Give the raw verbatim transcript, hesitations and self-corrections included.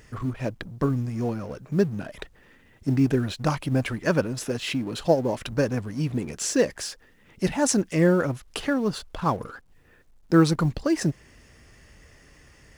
who had to burn the oil at midnight. Indeed, there is documentary evidence that she was hauled off to bed every evening at six. It has an air of careless power. There is a complacent